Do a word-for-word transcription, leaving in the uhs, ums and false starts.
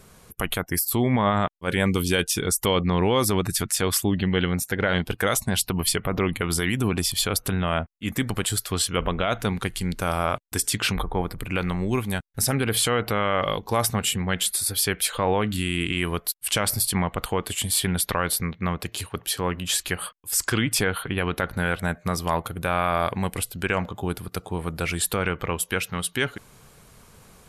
пакеты из ЦУМа, в аренду взять сто одну розу, вот эти вот все услуги были в Инстаграме прекрасные, чтобы все подруги обзавидовались и все остальное. И ты бы почувствовал себя богатым, каким-то достигшим какого-то определенного уровня. На самом деле все это классно очень мэчится со всей психологией, и вот в частности мой подход очень сильно строится на, на вот таких вот психологических вскрытиях, я бы так, наверное, это назвал, когда мы просто берем какую-то вот такую вот даже историю про успешный успех,